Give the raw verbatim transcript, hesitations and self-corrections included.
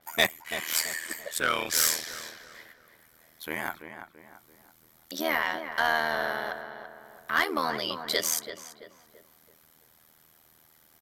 so, so yeah, so yeah, so yeah. Yeah, uh, I'm only just